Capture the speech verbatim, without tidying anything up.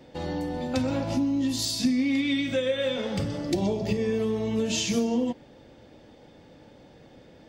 I can just see them walking on the shore.